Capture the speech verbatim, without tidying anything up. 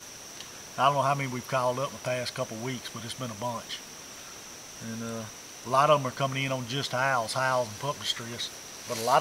I don't know how many we've called up in the past couple of weeks, but it's been a bunch. And uh, a lot of them are coming in on just howls, howls and pup distress. But a lot